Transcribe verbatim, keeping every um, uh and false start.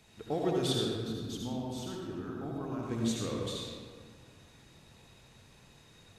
Over the surface, small circular overlapping strokes.